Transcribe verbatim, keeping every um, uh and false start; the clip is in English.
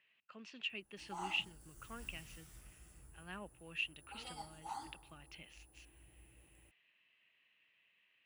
Concentrate the solution of maconic acid, allow a portion to crystallize and apply tests.